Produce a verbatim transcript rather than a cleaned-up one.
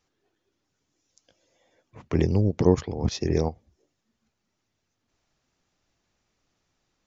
в плену у прошлого сериал